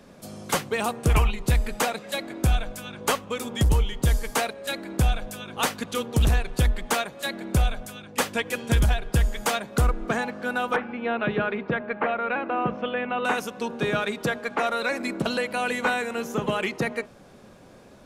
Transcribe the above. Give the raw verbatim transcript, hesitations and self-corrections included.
ਖੱਬੇ ਹੱਥ ਰੋਲੀ ਚੈੱਕ ਕਰ ਚੈੱਕ ਕਰ ਗੱਭਰੂ ਦੀ ਬੋਲੀ ਚੈੱਕ ਕਰ ਚੈੱਕ ਕਰ ਅੱਖ ਚੋਂ ਤੂੰ ਲਹਿਰ ਚੈੱਕ ਕਰ ਚੈੱਕ ਕਰ ਕਿੱਥੇ ਕਿੱਥੇ ਵਹਿਰ ਚੈੱਕ ਕਰ ਕਰ ਪਹਿਨ ਕਨਵੈਲੀਆਂ ਨਾ ਯਾਰੀ ਚੈੱਕ ਕਰ ਰਹਿੰਦਾ ਅਸਲੇ ਨਾਲ ਐਸ ਤੂੰ ਤਿਆਰੀ ਚੈੱਕ ਕਰ ਰਹਿੰਦੀ ਥੱਲੇ ਕਾਲੀ ਵੈਗਨ ਸਵਾਰੀ ਚੈੱਕ